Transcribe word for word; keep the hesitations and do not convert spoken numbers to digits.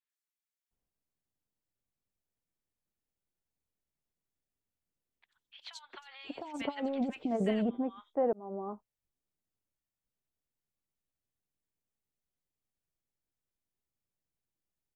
Hiç Antalya'ya Hiç gitmedim. Antalya'ya Gitmek gitmedim. isterim Gitmek ama. isterim ama.